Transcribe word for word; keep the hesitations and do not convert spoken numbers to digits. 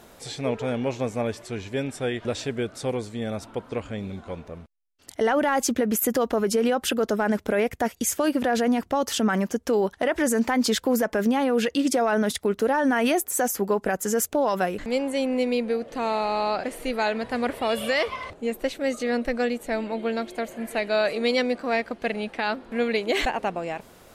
W czasie nauczania można znaleźć coś więcej dla siebie, co rozwinie nas pod trochę innym kątem. Laureaci plebiscytu opowiedzieli o przygotowanych projektach i swoich wrażeniach po otrzymaniu tytułu. Reprezentanci szkół zapewniają, że ich działalność kulturalna jest zasługą pracy zespołowej. Między innymi był to festiwal Metamorfozy. Jesteśmy z dziewiątego Liceum Ogólnokształcącego imienia Mikołaja Kopernika w Lublinie. Beata Bojar.